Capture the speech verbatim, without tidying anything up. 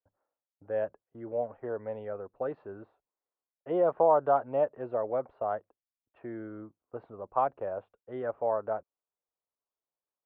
that you won't hear many other places. A F R dot net is our website to listen to the podcast. A F R dot net